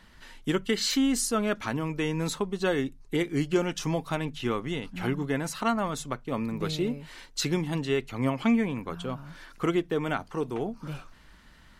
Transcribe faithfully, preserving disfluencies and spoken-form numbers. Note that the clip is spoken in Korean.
이렇게 시의성에 반영되어 있는 소비자의 의견을 주목하는 기업이 음. 결국에는 살아남을 수밖에 없는 네. 것이 지금 현재의 경영 환경인 거죠. 아. 그렇기 때문에 앞으로도 네.